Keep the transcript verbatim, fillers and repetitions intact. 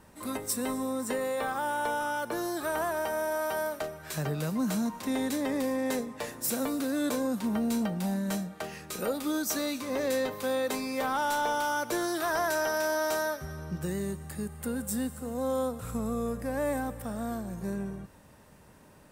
कुछ मुझे याद है, हर लम्हा तेरे संग रहूं मैं, रब से ये फरियाद है। देख तुझको हो गया पागल।